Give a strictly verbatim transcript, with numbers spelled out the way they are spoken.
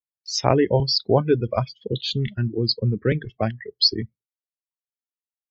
Sally Aw squandered the vast fortune and was on the brink of bankruptcy.